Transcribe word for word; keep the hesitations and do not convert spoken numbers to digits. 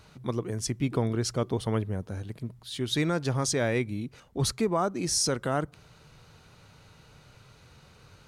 मतलब एनसीपी कांग्रेस का तो समझ में आता है, लेकिन शिवसेना जहाँ से आएगी उसके बाद इस सरकार